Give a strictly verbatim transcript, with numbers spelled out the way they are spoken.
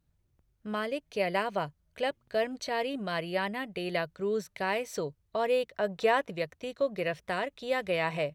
मालिक के अलावा, क्लब कर्मचारी मारियाना डे ला क्रूज़ गायसो और एक अज्ञात व्यक्ति को गिरफ्तार किया गया है।